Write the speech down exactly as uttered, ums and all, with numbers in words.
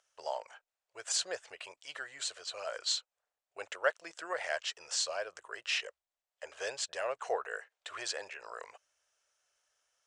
belong, with Smith making eager use of his eyes, went directly through a hatch in the side of the great ship, and thence down a corridor to his engine room.